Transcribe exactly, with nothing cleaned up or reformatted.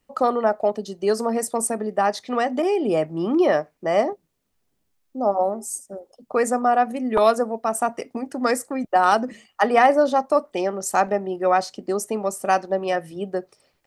colocando na conta de Deus uma responsabilidade que não é dele, é minha, né? Nossa, que coisa maravilhosa. Eu vou passar a ter muito mais cuidado. Aliás, eu já tô tendo, sabe, amiga? Eu acho que Deus tem mostrado na minha vida